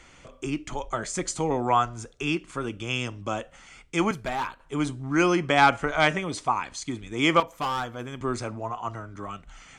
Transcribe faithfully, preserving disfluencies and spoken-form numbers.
eight to- or six total runs, eight for the game, but it was bad. It was really bad for, I think it was five, excuse me. They gave up five. I think the Brewers had one unearned run.